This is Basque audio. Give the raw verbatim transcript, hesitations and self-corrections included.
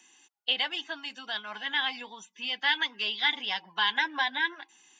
Erabiltzen ditudan ordenagailu guztietan gehigarriak banan-banan